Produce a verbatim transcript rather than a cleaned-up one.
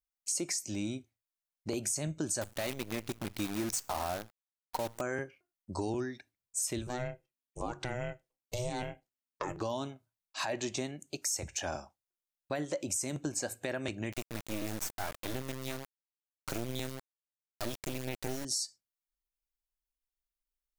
Sixthly, the examples of diamagnetic materials are copper, gold, silver, water, air, argon, hydrogen, et cetera. While the examples of paramagnetic materials are aluminium, chromium, alkali metals,